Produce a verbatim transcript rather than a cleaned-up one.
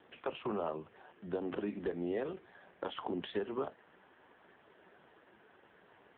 personal d'Enric Daniel es conserva